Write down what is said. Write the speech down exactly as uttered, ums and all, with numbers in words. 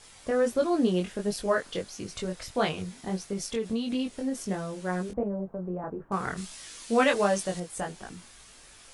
There was little need for the swart gypsies to explain, as they stood knee-deep in the snow round the bailiff of the Abbey farm, what it was that had sent them.